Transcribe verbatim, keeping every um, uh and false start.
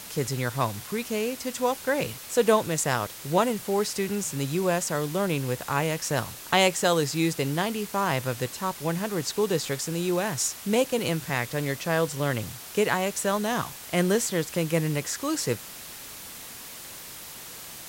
kids in your home, pre-K to twelfth grade. So don't miss out. One in four students in the U S are learning with I X L. I X L is used in ninety-five of the top one hundred school districts in the U S. Make an impact on your child's learning. Get I X L now. And listeners can get an exclusive